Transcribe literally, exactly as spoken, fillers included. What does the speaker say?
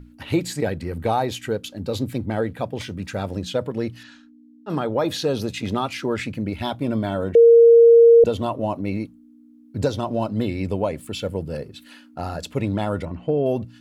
hates the idea of guys' trips and doesn't think married couples should be traveling separately. And my wife says that she's not sure she can be happy in a marriage. Does not want me, does not want me, the wife, for several days. Uh, it's putting marriage on hold.